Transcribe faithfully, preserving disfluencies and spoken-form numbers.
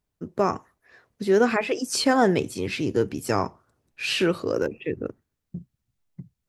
很棒。我觉得还是一千万美金是一个比较适合的这个。